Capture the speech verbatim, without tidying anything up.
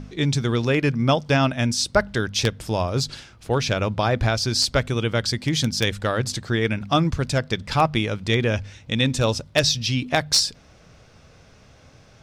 into the related Meltdown and Spectre chip flaws. Foreshadow bypasses speculative execution safeguards to create an unprotected copy of data in Intel's S G X